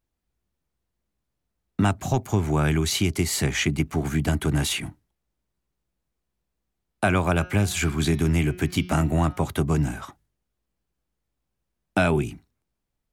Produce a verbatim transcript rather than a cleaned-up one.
Ma propre voix, elle aussi, était sèche et dépourvue d'intonation. Alors à la place, je vous ai donné le petit pingouin porte-bonheur. Ah oui,